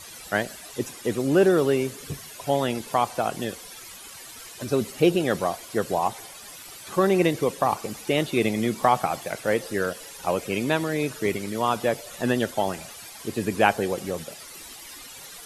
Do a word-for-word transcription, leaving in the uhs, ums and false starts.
right? It's, it's literally calling proc.new. And so it's taking your, bro your block, turning it into a proc, instantiating a new proc object, right? So you're allocating memory, creating a new object, and then you're calling it, which is exactly what yield does.